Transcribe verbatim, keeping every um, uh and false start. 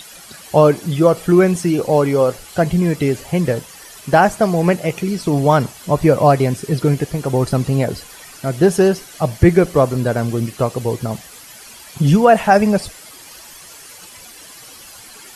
or your fluency or your continuity is hindered, that's the moment at least one of your audience is going to think about something else. Now this is a bigger problem that I'm going to talk about now. You are having a